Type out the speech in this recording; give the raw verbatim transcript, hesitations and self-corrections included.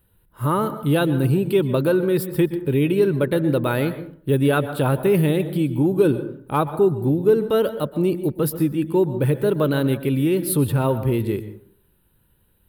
हाँ या नहीं के बगल में स्थित रेडियल बटन दबाएं यदि आप चाहते हैं कि गूगल आपको गूगल पर अपनी उपस्थिति को बेहतर बनाने के लिए सुझाव भेजे।